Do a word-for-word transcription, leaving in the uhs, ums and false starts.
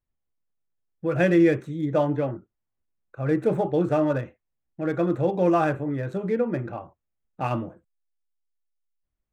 活喺你嘅旨意當中，求你祝福保守我哋，我哋咁樣禱告啦，係奉耶穌基督名求，阿門。